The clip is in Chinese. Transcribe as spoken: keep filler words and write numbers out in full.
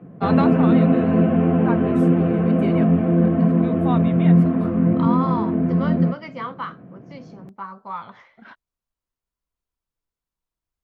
然后当时好像也跟大学时候有一点点不同，但是没有放在明面上。哦，怎么怎么个讲法？我最喜欢八卦了。